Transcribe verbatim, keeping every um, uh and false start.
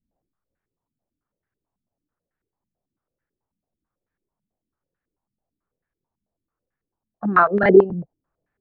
हाँ, मरीन